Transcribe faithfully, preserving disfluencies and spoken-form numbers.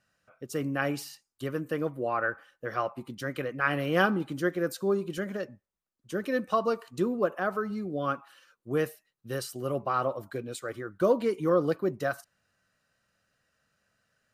It's a nice given thing of water. Their help. You can drink it at nine a.m. You can drink it at school. You can drink it at drink it in public. Do whatever you want with this little bottle of goodness right here. Go get your Liquid Death